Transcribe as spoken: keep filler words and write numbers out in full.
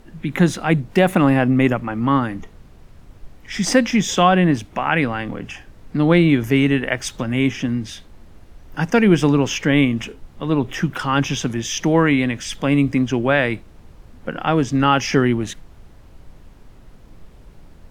because I definitely hadn't made up my mind. She said she saw it in his body language, in the way he evaded explanations. I thought he was a little strange, a little too conscious of his story and explaining things away, but I was not sure he was